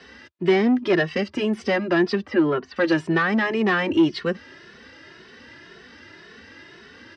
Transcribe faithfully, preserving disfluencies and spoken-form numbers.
Then get a fifteen stem bunch of tulips for just nine ninety-nine each with